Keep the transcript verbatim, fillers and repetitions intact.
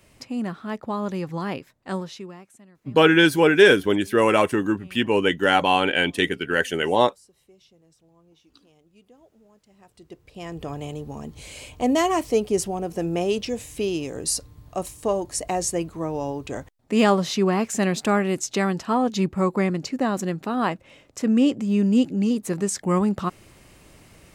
maintain a high quality of life. L S U Ag Center. But it is what it is. When you throw it out to a group of people, they grab on and take it the direction they want. Sufficient as long as you can. You don't want to have to depend on anyone. And that, I think, is one of the major fears of folks as they grow older. The L S U Ag Center started its gerontology program in two thousand five to meet the unique needs of this growing population.